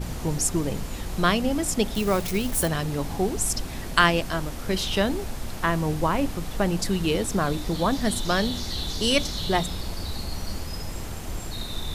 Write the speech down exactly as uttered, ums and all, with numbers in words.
homeschooling. My name is Nikki Rodriguez and I'm your host. I am a Christian. I'm a wife of twenty-two years, married to one husband, eight blessed